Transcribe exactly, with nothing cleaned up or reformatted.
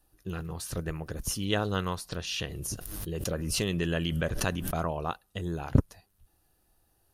la nostra democrazia, la nostra scienza, le tradizioni della libertà di parola e l'arte.